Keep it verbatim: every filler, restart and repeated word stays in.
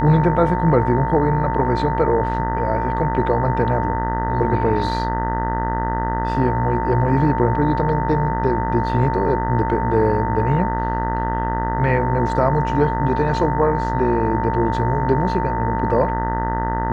uno intenta convertir un hobby en una profesión, pero a veces es complicado mantenerlo, porque pues sí, es muy, es muy difícil. Por ejemplo, yo también de, de, de chinito, de, de, de, de niño, me, me gustaba mucho, yo, yo tenía softwares de, de producción de música en mi computador,